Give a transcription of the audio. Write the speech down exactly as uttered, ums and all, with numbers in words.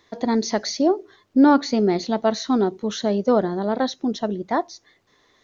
La transacció no eximeix la persona posseïdora de les responsabilitats